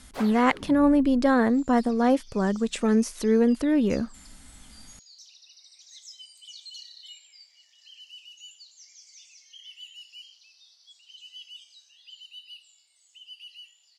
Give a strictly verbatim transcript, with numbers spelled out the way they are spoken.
And that can only be done by the lifeblood which runs through and through you.